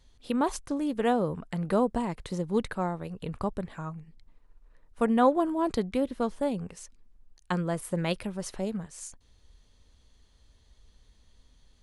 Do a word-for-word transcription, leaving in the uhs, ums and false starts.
he must leave Rome and go back to the wood-carving in Copenhagen, for no one wanted beautiful things unless the maker was famous.